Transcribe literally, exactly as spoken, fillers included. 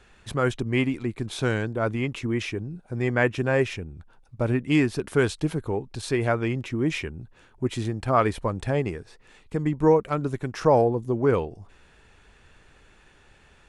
Most immediately concerned are the intuition and the imagination, but it is at first difficult to see how the intuition, which is entirely spontaneous, can be brought under the control of the will.